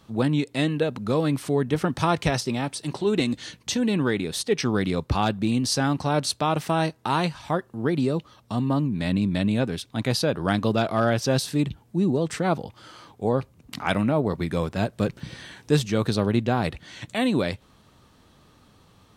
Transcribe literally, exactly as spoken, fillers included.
when you end up going for different podcasting apps, including TuneIn Radio, Stitcher Radio, Podbean, SoundCloud, Spotify, iHeartRadio, among many, many others. Like I said, wrangle that R S S feed, we will travel. Or, I don't know where we go with that, but this joke has already died. Anyway,